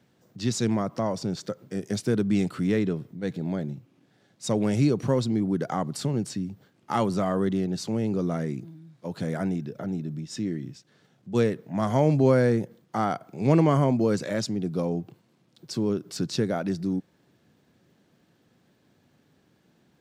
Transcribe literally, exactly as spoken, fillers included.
just in my thoughts and st- instead of being creative, making money. So when he approached me with the opportunity, I was already in the swing of like, okay, I need to, I need to be serious. But my homeboy, I, one of my homeboys asked me to go to a, to check out this dude.